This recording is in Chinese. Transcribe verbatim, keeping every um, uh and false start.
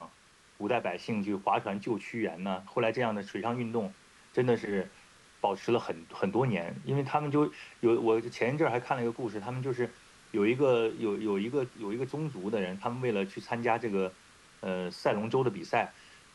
古代百姓去划船救屈原呢。后来这样的水上运动真的是保持了很很多年，因为他们就有我前一阵还看了一个故事，他们就是有一个有有一个有一个宗族的人，他们为了去参加这个呃赛龙舟的比赛，